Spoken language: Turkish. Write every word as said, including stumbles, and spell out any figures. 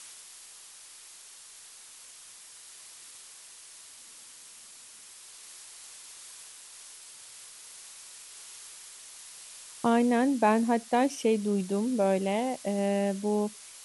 Aynen, ben hatta şey duydum böyle, eee, bu